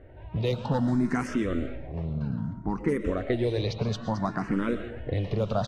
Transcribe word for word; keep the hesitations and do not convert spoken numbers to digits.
de comunicación. ¿Por qué? Por aquello del estrés postvacacional, entre otras